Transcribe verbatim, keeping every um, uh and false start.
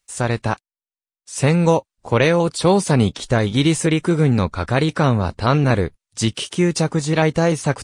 された。戦後、これを調査に来たイギリス陸軍の係官は単なる、磁気吸着地雷対策